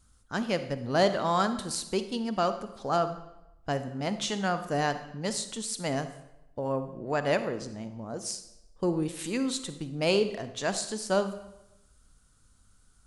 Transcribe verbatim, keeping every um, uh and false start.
I have been led on to speaking about the club by the mention of that Mister Smith, or whatever his name was, who refused to be made a justice of